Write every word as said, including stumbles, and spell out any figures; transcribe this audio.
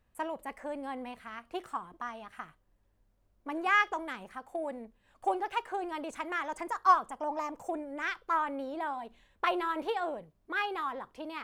สรุปจะคืนเงินไหมคะที่ขอไปอะค่ะมันยากตรงไหนคะคุณคุณก็แค่คืนเงินดิฉันมาแล้วฉันจะออกจากโรงแรมคุณณตอนนี้เลยไปนอนที่อื่นไม่นอนหรอกที่เนี่ย